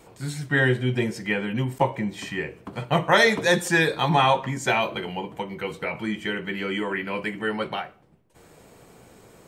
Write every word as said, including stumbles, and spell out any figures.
Just experience new things together, new fucking shit. All right, that's it. I'm out. Peace out. Like a motherfucking Cub Scout. Please share the video. You already know. Thank you very much. Bye.